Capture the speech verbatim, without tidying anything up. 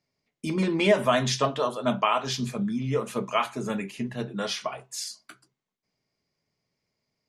Emil Meerwein stammte aus einer badischen Familie und verbrachte seine Kindheit in der Schweiz.